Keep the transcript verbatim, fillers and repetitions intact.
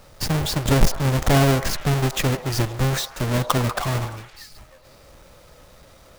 Some suggest monetary expenditure is a boost to local economies.